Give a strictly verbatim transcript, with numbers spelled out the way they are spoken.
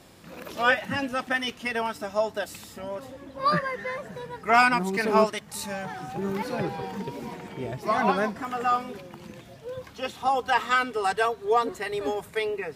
Right, hands up any kid who wants to hold this sword. Grown-ups can hold it too. Yes. Right, come along. Just hold the handle, I don't want any more fingers.